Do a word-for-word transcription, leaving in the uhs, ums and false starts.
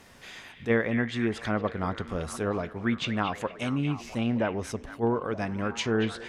Their energy is kind of like an octopus. They're like reaching out for anything that will support or that nurtures